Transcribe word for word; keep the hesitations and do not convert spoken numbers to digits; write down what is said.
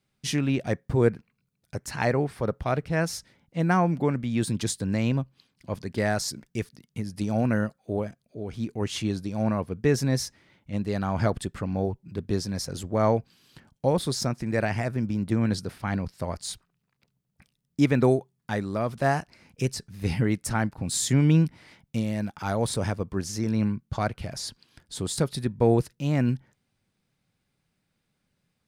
Usually I put a title for the podcast, and now I'm going to be using just the name of the guest, if he's the owner or or he or she is the owner of a business, and then I'll help to promote the business as well. Also, something that I haven't been doing is the final thoughts. Even though I love that, it's very time consuming, and I also have a Brazilian podcast. So it's tough to do both, and